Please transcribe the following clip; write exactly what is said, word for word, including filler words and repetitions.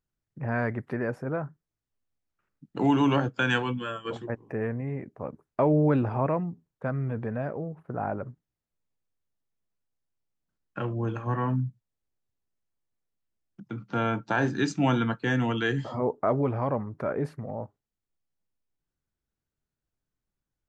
ها جبت لي أسئلة. قول قول واحد تاني أول ما بشوف. واحد تاني. طيب، أول هرم تم بناؤه في العالم. أول هرم. أنت أنت عايز اسمه ولا مكانه ولا إيه؟ هو أول هرم ده اسمه اه.